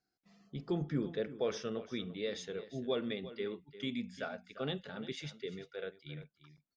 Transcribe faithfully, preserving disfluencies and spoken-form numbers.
I computer possono quindi essere ugualmente utilizzati con entrambi i sistemi operativi.